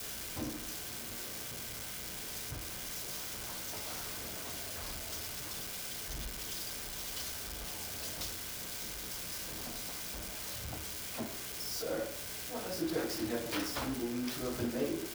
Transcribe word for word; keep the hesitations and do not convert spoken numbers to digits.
So, what are the suggested evidence you need to have been made?